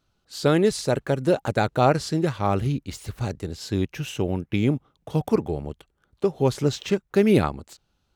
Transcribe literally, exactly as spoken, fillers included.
سٲنس سرکردٕ اداکار سٕنٛد حالٕے استعفا دنہٕ سۭتۍ چھ سون ٹیم کھوکھر گوٚمت تہٕ حوصلس چھےٚ کمی آمٕژ۔